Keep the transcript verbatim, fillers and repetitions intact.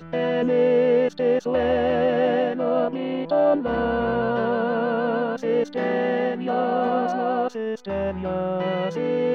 And if this land of Newton system, your system, your